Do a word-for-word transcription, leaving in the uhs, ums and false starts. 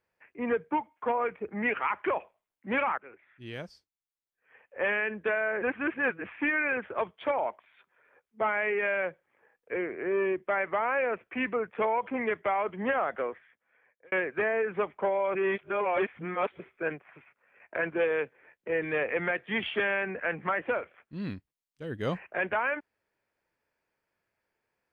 in a book called Miracle, Miracles. Yes. And uh, this is a series of talks by uh, uh, uh, by various people talking about miracles. Uh, there is, of course, and and uh, and uh, a magician and myself. Mm, there you go. And I'm